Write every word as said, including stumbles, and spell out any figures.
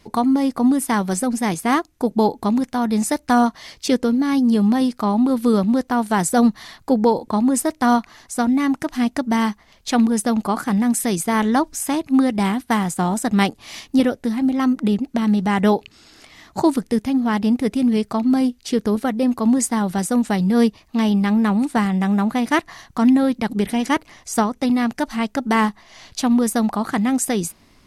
có mây, có mưa rào và dông rải rác, cục bộ có mưa to đến rất to. Chiều tối mai nhiều mây, có mưa vừa, mưa to và dông, cục bộ có mưa rất to, gió Nam cấp hai, cấp ba. Trong mưa dông có khả năng xảy ra lốc, sét, mưa đá và gió giật mạnh, nhiệt độ từ hai mươi lăm đến ba mươi ba độ. Khu vực từ Thanh Hóa đến Thừa Thiên Huế có mây, chiều tối và đêm có mưa rào và dông vài nơi, ngày nắng nóng và nắng nóng gay gắt, có nơi đặc biệt gay gắt, gió Tây Nam cấp hai, cấp ba. Trong mưa dông có khả năng xảy